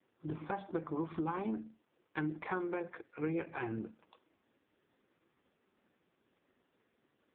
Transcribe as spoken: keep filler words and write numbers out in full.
the fastback roofline and comeback rear end.